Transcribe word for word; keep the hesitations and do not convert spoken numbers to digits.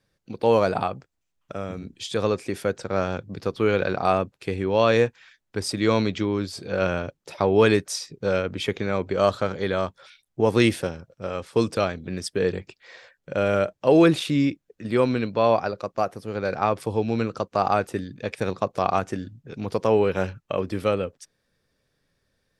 مطور ألعاب، اشتغلت لي فترة بتطوير الألعاب كهواية، بس اليوم يجوز تحولت بشكل أو بآخر إلى وظيفة فول تايم بالنسبة لك. أول شيء اليوم من نباوع على قطاع تطوير الألعاب، فهو مو من القطاعات الأكثر القطاعات المتطورة أو developed.